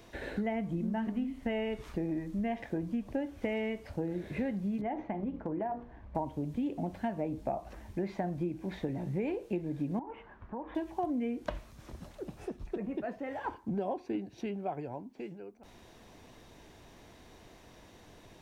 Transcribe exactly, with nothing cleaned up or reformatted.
Lundi, mardi, fête, mercredi peut-être, jeudi, la Saint-Nicolas, vendredi, on ne travaille pas. Le samedi pour se laver et le dimanche pour se promener. Tu ne dis pas celle-là? Non, c'est une, c'est une variante, c'est une autre.